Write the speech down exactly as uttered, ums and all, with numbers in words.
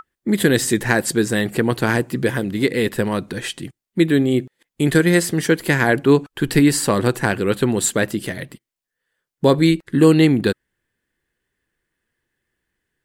میتونستید حدس بزنید که ما تا حدی به همدیگه اعتماد داشتیم. میدونید اینطوری حس میشد که هر دو تو طی سالها تغییرات مثبتی کردیم. بابی لو نمیداد.